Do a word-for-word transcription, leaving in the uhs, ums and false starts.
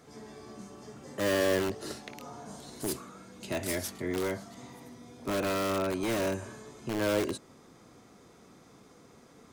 and ooh, cat hair everywhere. But uh, yeah, you know. It's